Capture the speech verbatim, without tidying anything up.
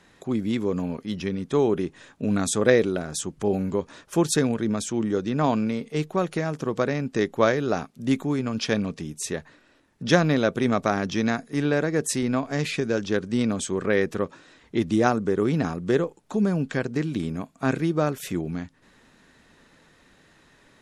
cui vivono i genitori, una sorella, suppongo, forse un rimasuglio di nonni e qualche altro parente qua e là di cui non c'è notizia. Già nella prima pagina il ragazzino esce dal giardino sul retro e di albero in albero, come un cardellino, arriva al fiume.